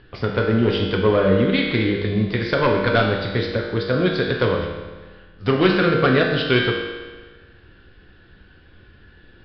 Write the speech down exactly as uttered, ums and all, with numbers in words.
Тогда не очень-то была еврейка, ее это не интересовало, и когда она теперь такой становится, это важно. С другой стороны, понятно, что это